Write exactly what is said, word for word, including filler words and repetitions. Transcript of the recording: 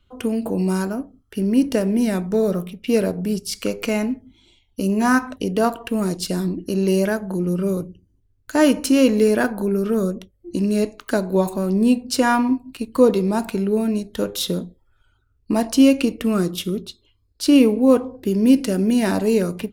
tung kumalo pi mita mia aboro ki pyera abic keken ingak idok tung acam i Lira Gulu Road. Ka itye i Lira Gulu Road, inget ka gwoko nyig cam ki kodi ma kilwongo ni Totso ma tye ki tung acuc, ci iwot pi mita mia aryo ki